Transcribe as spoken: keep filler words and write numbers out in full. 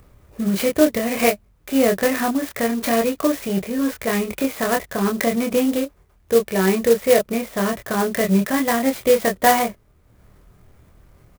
मुझे तो डर है कि अगर हम उस कर्मचारी को सीधे उस क्लाइंट के साथ काम करने देंगे तो क्लाइंट उसे अपने साथ काम करने का लालच दे सकता है।